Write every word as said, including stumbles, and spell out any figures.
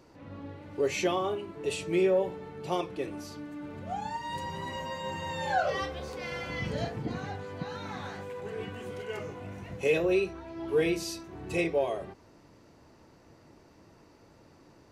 Rashawn Ishmael Tompkins. Haley Grace Tabar.